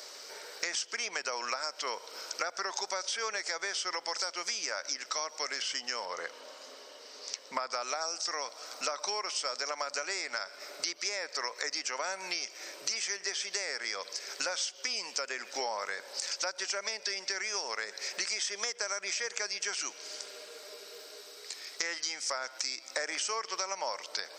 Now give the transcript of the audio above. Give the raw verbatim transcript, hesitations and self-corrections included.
Esprime da un lato la preoccupazione che avessero portato via il corpo del Signore, ma dall'altro la corsa della Maddalena, di Pietro e di Giovanni dice il desiderio, la spinta del cuore, l'atteggiamento interiore di chi si mette alla ricerca di Gesù. Egli infatti è risorto dalla morte